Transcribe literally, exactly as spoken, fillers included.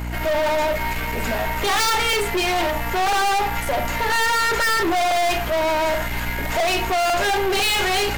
God is beautiful, so come on, make it. Pray for a miracle.